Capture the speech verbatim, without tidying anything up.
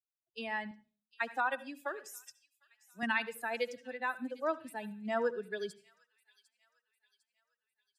And I thought of you first when I decided to put it out into the world, because I know it would really